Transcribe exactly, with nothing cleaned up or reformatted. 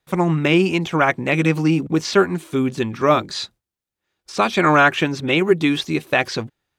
modafinil may interact negatively with certain foods and drugs. Such interactions may reduce the effects of